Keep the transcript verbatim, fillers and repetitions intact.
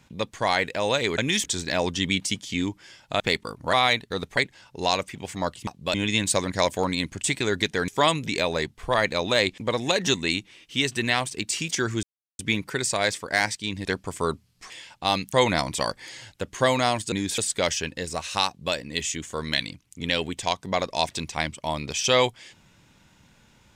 the Pride L A, a news which is an L G B T Q uh, paper. Pride, or the Pride, a lot of people from our community in Southern California in particular get their from the L A, Pride L A. But allegedly, he has denounced a teacher who's being criticized for asking their preferred um, pronouns are. The pronouns, the news discussion is a hot button issue for many. You know, we talk about it oftentimes on the show.